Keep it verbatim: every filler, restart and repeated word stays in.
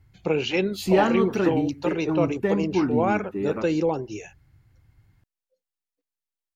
present als rius del territori peninsular de Tailàndia.